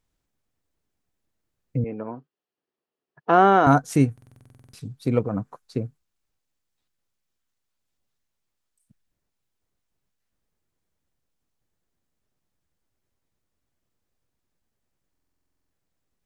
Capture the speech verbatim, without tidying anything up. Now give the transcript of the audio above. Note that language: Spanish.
Eh, no. Ah, Ah, sí, sí, sí lo conozco, sí.